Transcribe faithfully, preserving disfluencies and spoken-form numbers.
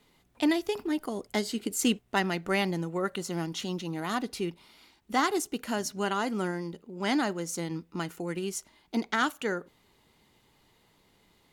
And I think, Michael, as you could see by my brand and the work is around changing your attitude, that is because what I learned when I was in my forties and after